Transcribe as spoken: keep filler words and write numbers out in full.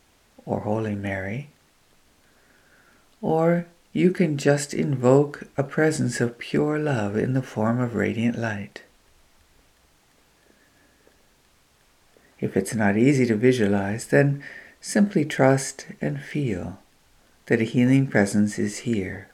or Holy Mary, or you can just invoke a presence of pure love in the form of radiant light. If it's not easy to visualize, then simply trust and feel that a healing presence is here